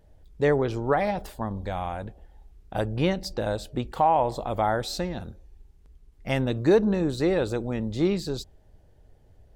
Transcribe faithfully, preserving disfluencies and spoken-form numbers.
There was wrath from God against us because of our sin. And the good news is that when Jesus